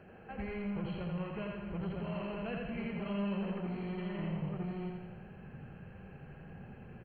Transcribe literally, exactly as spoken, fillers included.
الشهادة